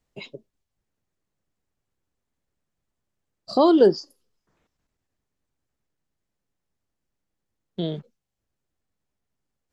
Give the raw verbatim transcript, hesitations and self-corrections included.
خالص. مم.